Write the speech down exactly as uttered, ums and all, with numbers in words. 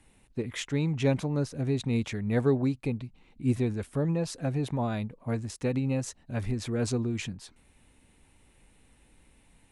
The extreme gentleness of his nature never weakened either the firmness of his mind or the steadiness of his resolutions.